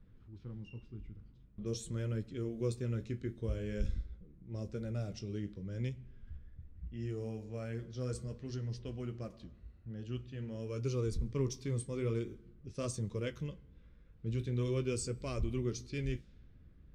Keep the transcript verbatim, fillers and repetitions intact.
u sramom svaku sledeću utakmicu. Došli smo jednoj, u gosti jednoj ekipi koja je maltene najjača u ligi po meni i ovaj, želeli smo da pružimo što bolju partiju. Međutim, ovaj, držali smo prvu četvrtinu, smo odigrali sasvim korektno, međutim dogodio se pad u drugoj četvrtini.